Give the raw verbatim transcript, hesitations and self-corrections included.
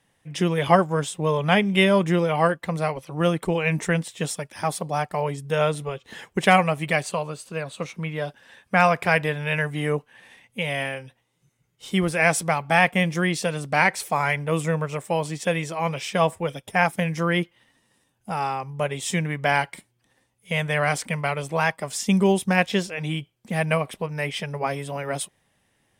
Julia Hart versus Willow Nightingale. Julia Hart comes out with a really cool entrance, just like the House of Black always does, but which I don't know if you guys saw this today on social media. Malachi did an interview, and he was asked about back injury. He said his back's fine. Those rumors are false. He said he's on the shelf with a calf injury, um, but he's soon to be back. And they were asking about his lack of singles matches, and he had no explanation to why he's only wrestled